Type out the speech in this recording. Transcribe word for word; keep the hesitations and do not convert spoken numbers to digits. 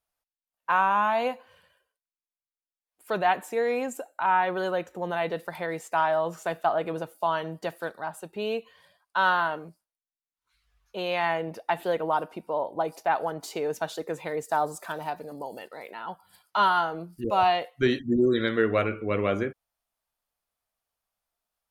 I, for that series, I really liked the one that I did for Harry Styles because I felt like it was a fun, different recipe. Um, and I feel like a lot of people liked that one too, especially because Harry Styles is kind of having a moment right now. Um, yeah. But do you, do you remember what what was it?